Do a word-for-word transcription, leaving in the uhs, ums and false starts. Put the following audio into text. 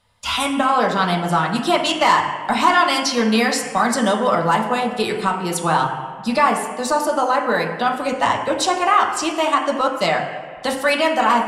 ten dollars on Amazon. You can't beat that. Or head on into your nearest Barnes and Noble or Lifeway to get your copy as well. You guys, there's also the library. Don't forget that. Go check it out. See if they have the book there. The freedom that I have